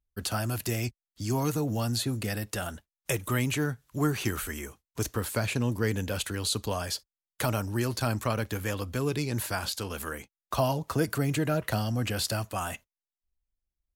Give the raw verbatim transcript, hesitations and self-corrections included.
or time of day, you're the ones who get it done. At Grainger, we're here for you with professional-grade industrial supplies. Count on real-time product availability and fast delivery. Call, click Grainger dot com, or just stop by.